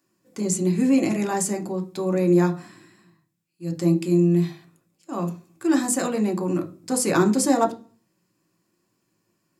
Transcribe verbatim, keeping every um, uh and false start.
teen sinne hyvin erilaiseen kulttuuriin ja jotenkin, joo, kyllähän se oli niin kuin tosi antoisa ja